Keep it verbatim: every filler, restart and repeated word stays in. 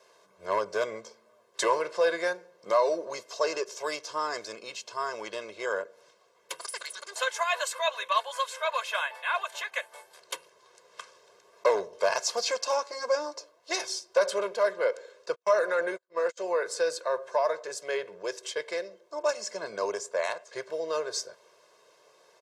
No, it didn't. Do you want me to play it again? No, we've played it three times, and each time we didn't hear it. So try the Scrubbly Bubbles of Scrubbo-Shine, now with chicken. Oh, that's what you're talking about? Yes, that's what I'm talking about. The part in our new commercial where it says our product is made with chicken. Nobody's going to notice that. People will notice that.